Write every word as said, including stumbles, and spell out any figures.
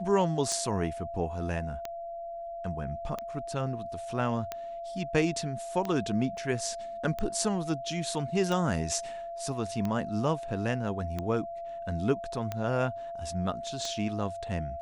Everyone was sorry for poor Helena, and when Puck returned with the flower, he bade him follow Demetrius and put some of the juice on his eyes, so that he might love Helena when he woke and looked on her as much as she loved him.